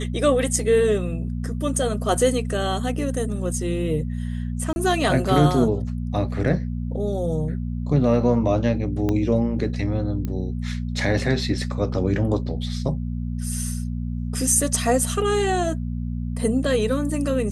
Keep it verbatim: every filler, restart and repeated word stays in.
이거 우리 지금 극본자는 과제니까 하기로 되는 거지. 상상이 안 아니, 가. 그래도, 아, 그래? 어, 그, 나 이건 만약에 뭐 이런 게 되면은 뭐 잘 살 수 있을 것 같다, 뭐 이런 것도 없었어? 글쎄, 잘 살아야 된다, 이런 생각은